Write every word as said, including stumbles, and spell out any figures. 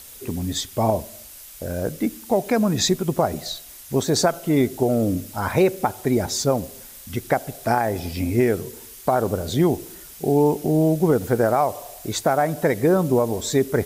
municipal de qualquer município do país. Você sabe que com a repatriação de capitais de dinheiro para o Brasil, o, o governo federal estará entregando a você,